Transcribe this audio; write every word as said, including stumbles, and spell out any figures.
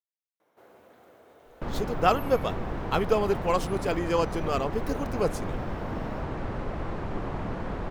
সে তো দারুণ ব্যাপার! আমি তো আমাদের পড়াশোনা চালিয়ে যাওয়ার জন্য আর অপেক্ষা করতে পারছি না।